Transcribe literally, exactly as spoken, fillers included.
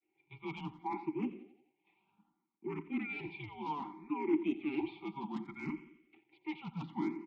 It's not even possible. Or to put it into uh, nautical terms, as I like to do, let's picture it this way.